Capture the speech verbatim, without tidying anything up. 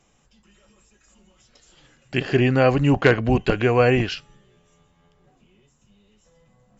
ты хреновню как будто говоришь